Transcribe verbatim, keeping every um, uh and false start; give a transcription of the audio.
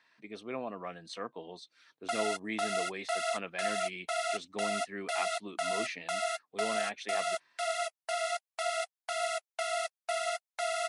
because we don't want to run in circles. There's no reason to waste a ton of energy just going through absolute motion. We want to actually have the